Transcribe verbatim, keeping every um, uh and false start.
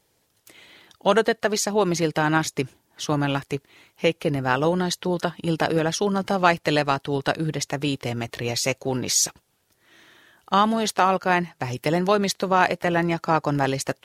Odotettavissa huomisiltaan asti Suomenlahti heikkenevää lounaistuulta, iltayöllä suunnaltaan vaihtelevaa tuulta yhdestä viiteen metriä sekunnissa. Aamuista alkaen vähitellen voimistuvaa etelän ja kaakon välistä